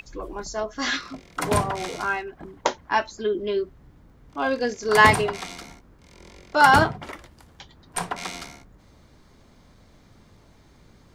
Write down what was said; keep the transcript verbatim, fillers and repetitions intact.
Just log myself out. Whoa, I'm an absolute noob. Probably because it's lagging. But